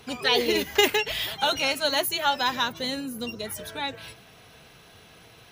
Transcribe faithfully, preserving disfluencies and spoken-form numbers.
Okay, so let's see how that happens. Don't forget to subscribe.